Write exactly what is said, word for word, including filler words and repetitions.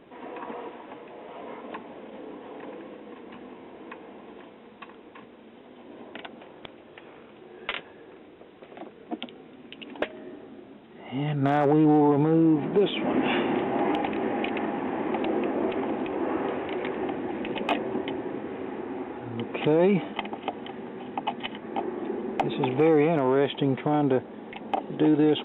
And now we will remove this one. Okay. This is very interesting trying to do this